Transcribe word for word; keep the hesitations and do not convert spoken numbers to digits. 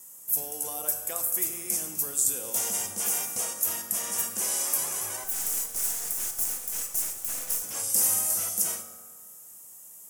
Full lot of coffee in Brazil.